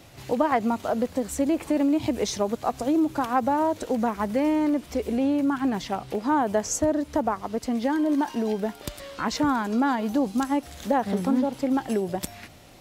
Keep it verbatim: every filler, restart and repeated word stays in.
وبعد ما بتغسليه كثير منيح بقشره وبتقطعيه مكعبات وبعدين بتقليه مع نشا. وهذا السر تبع بتنجان المقلوبه عشان ما يدوب معك داخل طنجره المقلوبه.